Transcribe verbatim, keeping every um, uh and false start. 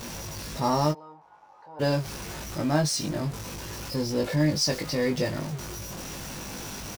Paulo Costa Damasceno is the current Secretary General.